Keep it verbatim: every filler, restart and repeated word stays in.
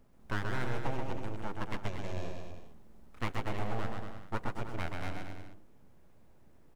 ตอนแรกไม่ได้เห็นดูปกติเลยใครจะไปรู้ว่าเขาคิดแบบนั้น